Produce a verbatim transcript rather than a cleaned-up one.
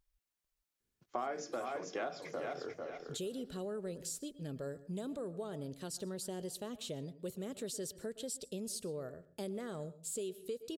Five special guest treasures. J D Power ranks Sleep Number number one in customer satisfaction with mattresses purchased in-store. And now, save fifty